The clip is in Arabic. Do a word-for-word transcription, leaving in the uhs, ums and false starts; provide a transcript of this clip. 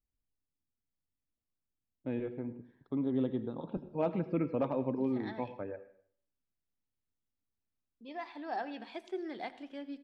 ايوه فهمت، بتكون جميله جدا. هو اكل هو اكل السوري بصراحه اوفر اول لا تحفه يعني. بيبقى حلو قوي، بحس ان الاكل كده